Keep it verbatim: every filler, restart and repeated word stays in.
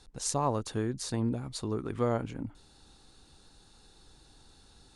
The solitude seemed absolutely virgin.